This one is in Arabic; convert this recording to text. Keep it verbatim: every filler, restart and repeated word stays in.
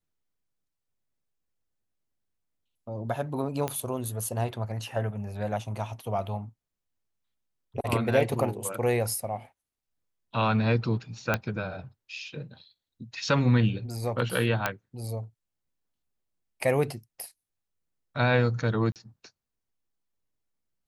وبحب جيم اوف ثرونز، بس نهايته ما كانتش حلوه بالنسبه لي، عشان كده حطيته بعدهم. اه لكن بدايته نهايته. كانت اسطوريه الصراحه. اه نهايته تحسها كده مش تحسها مملة مفيهاش بالظبط. أي حاجة. بالظبط. كروتت. أيوة كروت.